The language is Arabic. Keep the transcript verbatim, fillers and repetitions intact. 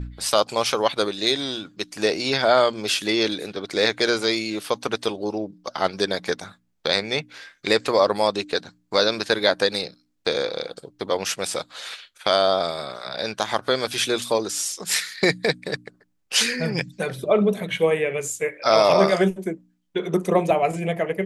الساعة اتناشر واحدة بالليل بتلاقيها مش ليل، انت بتلاقيها كده زي فترة الغروب عندنا كده، فاهمني؟ اللي هي بتبقى رمادي كده وبعدين بترجع تاني ت- تبقى مشمسة. فانت حرفيا مفيش ليل خالص. طب طب سؤال مضحك شويه بس، او حضرتك اه. قابلت دكتور رمزي عبد العزيز هناك قبل كده؟